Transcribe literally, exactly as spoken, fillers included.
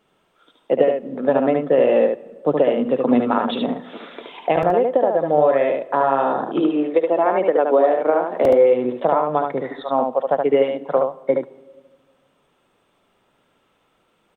ed è veramente potente come immagine. È una lettera d'amore ai veterani della guerra e il trauma che si sono portati dentro e